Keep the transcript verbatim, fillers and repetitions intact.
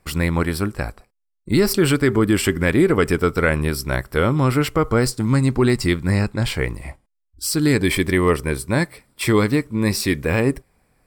нужный ему результат. Если же ты будешь игнорировать этот ранний знак, то можешь попасть в манипулятивные отношения. Следующий тревожный знак – человек наседает,